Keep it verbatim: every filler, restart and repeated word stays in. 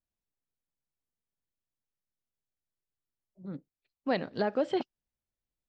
Ujú. Bueno, la cosa es